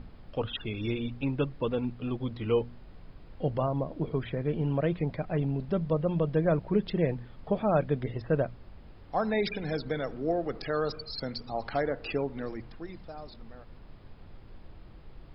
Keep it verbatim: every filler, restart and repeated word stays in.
qorsheeyay in dad badan lagu dilo. Obama wuxuu sheegay in Mareykanka ay muddo badanba dagaal kula jireen kooxaha argagixisada. Our nation has been at war with terrorists since Al-Qaeda killed nearly three thousand Americans.